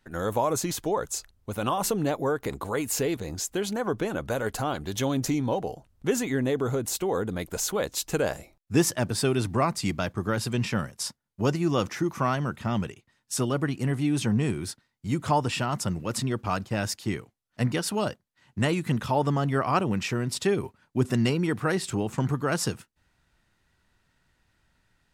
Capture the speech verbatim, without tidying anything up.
Partner of Odyssey Sports. With an awesome network and great savings, there's never been a better time to join T-Mobile. Visit your neighborhood store to make the switch today. This episode is brought to you by Progressive Insurance. Whether you love true crime or comedy, celebrity interviews or news, you call the shots on what's in your podcast queue. And guess what? Now you can call them on your auto insurance too with the Name Your Price tool from Progressive.